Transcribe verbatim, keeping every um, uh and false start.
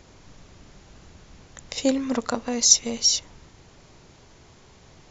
фильм роковая связь